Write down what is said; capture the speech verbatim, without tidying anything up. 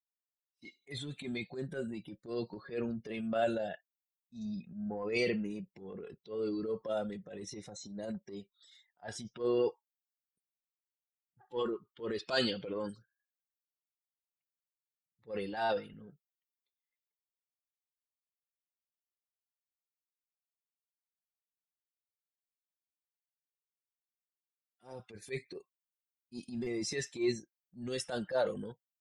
Sí, eso que me cuentas de que puedo coger un tren bala y moverme por toda Europa me parece fascinante. Así puedo, por, por España, perdón, por el AVE, ¿no? Ah, perfecto. Y, y me decías que es, no es tan caro, ¿no?